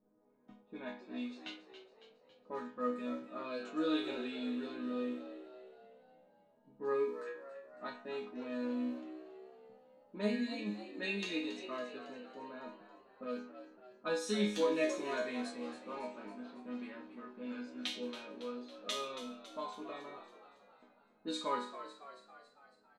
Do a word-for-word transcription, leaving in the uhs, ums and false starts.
two max haste. Card's broken. Uh, it's really gonna be really, really broke, I think, when maybe, maybe it gets past this next format, but I see for next format being seen, so I don't think this is gonna be as broken as this format was. Um, possible dominance. This card's